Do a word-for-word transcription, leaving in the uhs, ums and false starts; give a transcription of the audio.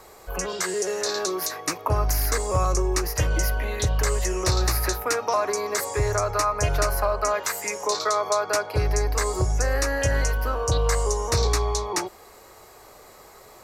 Com Deus, enquanto sua luz, espírito de luz. Você foi embora inesperadamente, a saudade ficou cravada aqui dentro do peito.